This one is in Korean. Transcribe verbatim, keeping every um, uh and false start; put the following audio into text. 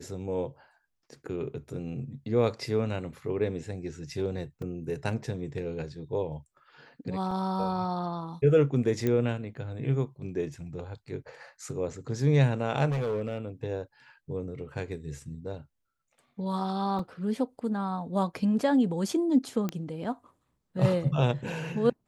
그래서 뭐 그 어떤 유학 지원하는 프로그램이 생겨서 지원했던데 당첨이 되어가지고 그렇게 와, 여덟 군데 지원하니까 한 일곱 군데 정도 합격서가 와서 그 중에 하나 아내가 원하는 대학원으로 가게 됐습니다. 와, 그러셨구나. 와, 굉장히 멋있는 추억인데요? 네.